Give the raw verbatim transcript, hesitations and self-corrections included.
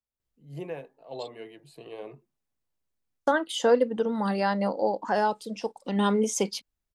yine alamıyor gibisin yani. Sanki şöyle bir durum var, yani o hayatın çok önemli seçim